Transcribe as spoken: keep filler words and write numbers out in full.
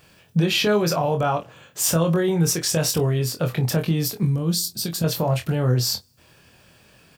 This show is all about celebrating the success stories of Kentucky's most successful entrepreneurs.